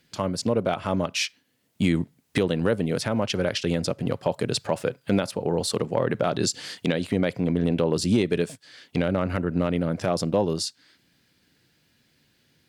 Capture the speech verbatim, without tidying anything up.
time, it's not about how much you build in revenue, it's how much of it actually ends up in your pocket as profit. And that's what we're all sort of worried about is, you know, you can be making a million dollars a year, but if, you know, nine hundred ninety-nine thousand dollars